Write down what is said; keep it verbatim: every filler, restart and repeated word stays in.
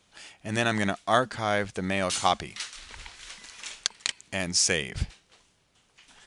And then I'm going to archive the mail copy and save.